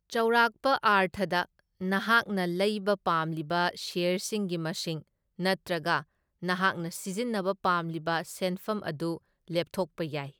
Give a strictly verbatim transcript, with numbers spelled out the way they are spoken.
ꯆꯥꯎꯔꯥꯛꯄ ꯑꯔꯊꯗ, ꯅꯍꯥꯛꯅ ꯂꯩꯕ ꯄꯥꯝꯂꯤꯕ ꯁꯦꯌꯔꯁꯤꯡꯒꯤ ꯃꯁꯤꯡ ꯅꯠꯇ꯭ꯔꯒ ꯅꯍꯥꯛꯅ ꯁꯤꯖꯤꯟꯅꯕ ꯄꯥꯝꯂꯤꯕ ꯁꯦꯟꯐꯝ ꯑꯗꯨ ꯂꯦꯞꯊꯣꯛꯄ ꯌꯥꯏ꯫